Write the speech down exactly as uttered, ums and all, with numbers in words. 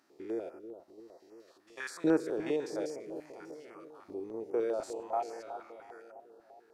Es una experiencia significativa de un pedazo más